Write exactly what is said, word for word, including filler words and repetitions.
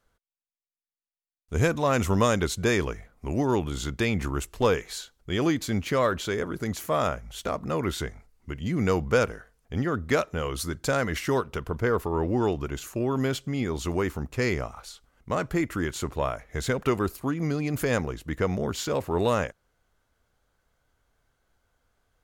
The headlines remind us daily, the world is a dangerous place. The elites in charge say everything's fine, stop noticing. But you know better. And your gut knows that time is short to prepare for a world that is four missed meals away from chaos. My Patriot Supply has helped over three million families become more self-reliant.